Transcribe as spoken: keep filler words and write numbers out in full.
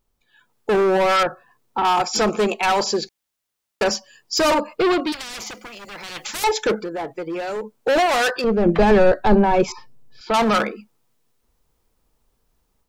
or uh, something else is us. So it would be nice if we either had a transcript of that video or, even better, a nice summary.